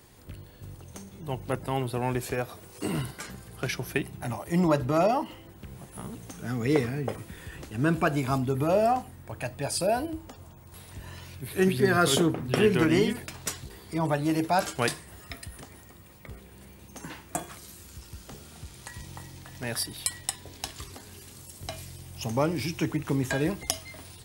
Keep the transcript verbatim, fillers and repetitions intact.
Donc maintenant, nous allons les faire réchauffer. Alors, une noix de beurre. Voilà. Hein, vous voyez, hein, il n'y a même pas dix grammes de beurre pour quatre personnes. Une cuillère à soupe d'huile d'olive. Et on va lier les pâtes. Oui. Merci. Elles sont bonnes, juste cuites comme il fallait.